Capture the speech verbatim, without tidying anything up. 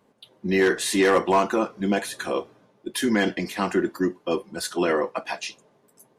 Near Sierra Blanca, New Mexico, the two men encountered a group of Mescalero Apache.